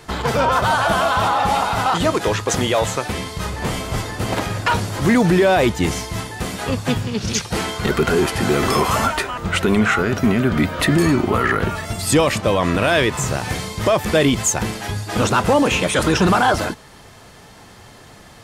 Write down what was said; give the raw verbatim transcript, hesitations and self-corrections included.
Я бы тоже посмеялся. Влюбляйтесь. Я пытаюсь тебя грохнуть, что не мешает мне любить тебя и уважать. Все, что вам нравится, повторится. Нужна помощь? Я все слышу два раза.